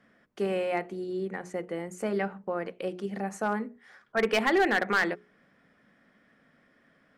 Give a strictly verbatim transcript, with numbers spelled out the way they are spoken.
que a ti, no sé, te den celos por X razón, porque es algo normal.